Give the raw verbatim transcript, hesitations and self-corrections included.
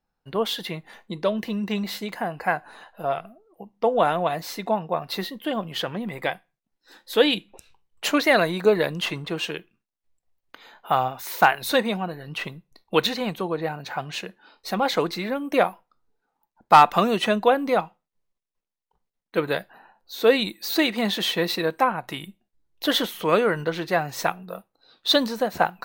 很多事情你东听听西看看，呃，东玩玩西逛逛，其实最后你什么也没干。所以出现了一个人群，就是啊、呃、反碎片化的人群。我之前也做过这样的尝试，想把手机扔掉，把朋友圈关掉，对不对？所以碎片是学习的大敌，这是所有人都是这样想的，甚至在反